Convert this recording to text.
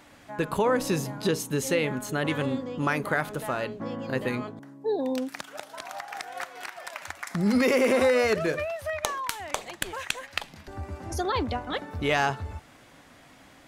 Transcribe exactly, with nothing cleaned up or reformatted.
The chorus is just the same. It's not even Minecraftified, I think. Hmm. Mid! That's amazing, Alex! Thank you. Is the live done? Yeah.